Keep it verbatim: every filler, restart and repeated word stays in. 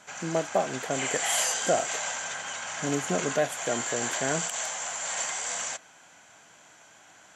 my button kind of gets stuck, and he's not the best jumper in town.